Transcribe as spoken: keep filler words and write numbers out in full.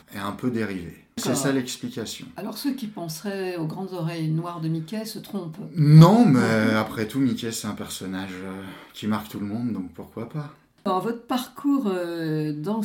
est un peu dérivé. C'est ça l'explication. Alors ceux qui penseraient aux grandes oreilles noires de Mickey se trompent. Non, mais après tout, Mickey, c'est un personnage qui marque tout le monde, donc pourquoi pas. Alors, votre parcours euh, dans